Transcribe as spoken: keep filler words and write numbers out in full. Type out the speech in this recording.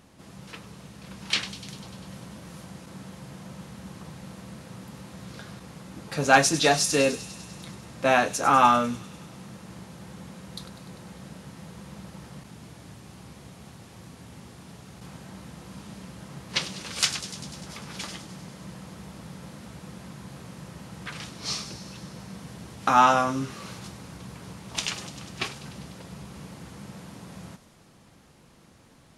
Because I suggested that um, um,